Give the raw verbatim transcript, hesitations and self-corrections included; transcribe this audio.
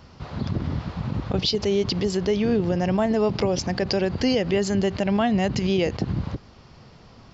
вообще то я тебе задаю его нормальный вопрос на который ты обязан дать нормальный ответ